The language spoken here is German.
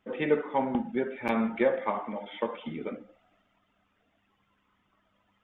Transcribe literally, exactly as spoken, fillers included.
Telekom wird Herrn Gebhardt noch schockieren.